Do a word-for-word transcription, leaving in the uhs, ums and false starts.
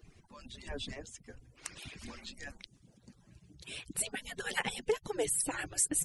Bom dia, Jéssica. Bom dia. Desembargadora, é, para começarmos,